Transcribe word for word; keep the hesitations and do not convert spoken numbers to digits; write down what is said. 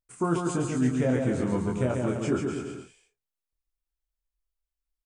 First Century Catechism of the Catholic Church.